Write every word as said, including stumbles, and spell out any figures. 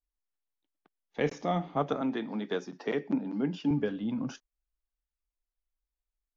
Vester hatte an den Universitäten in München, Berlin und